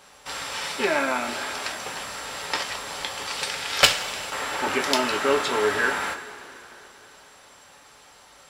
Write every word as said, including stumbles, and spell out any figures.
And we'll get one of the goats over here.